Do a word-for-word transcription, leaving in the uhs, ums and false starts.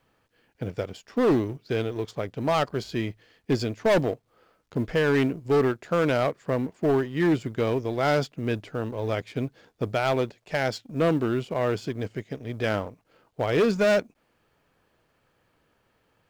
And if that is true, then it looks like democracy is in trouble. Comparing voter turnout from four years ago, the last midterm election, the ballot cast numbers are significantly down. Why is that?